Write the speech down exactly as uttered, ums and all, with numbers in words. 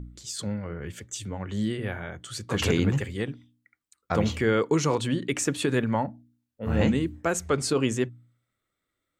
qui sont euh, effectivement liés à tout cet achat de Cocaïne. matériel. Ah oui. Donc euh, aujourd'hui, exceptionnellement, on Ouais. n'est pas sponsorisé